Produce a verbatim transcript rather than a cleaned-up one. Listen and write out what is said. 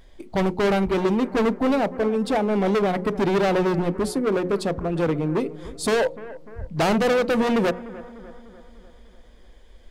కొనుక్కోవడానికి వెళ్ళింది. కొనుక్కుని అప్పటి నుంచి ఆమె మళ్ళీ వెనక్కి తిరిగి రాలేదు అని చెప్పేసి వీళ్ళైతే చెప్పడం జరిగింది. సో దాని తర్వాత వీళ్ళు